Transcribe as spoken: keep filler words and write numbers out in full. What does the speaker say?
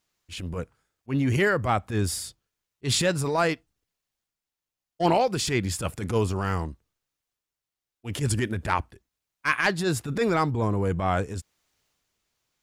But when you hear about this, it sheds a light on all the shady stuff that goes around when kids are getting adopted. I, I just, the thing that I'm blown away by is